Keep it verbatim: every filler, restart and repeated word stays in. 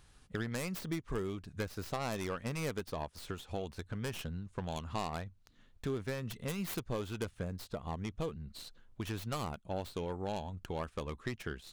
It remains to be proved that society or any of its officers holds a commission from on high to avenge any supposed offense to omnipotence, which is not also a wrong to our fellow creatures.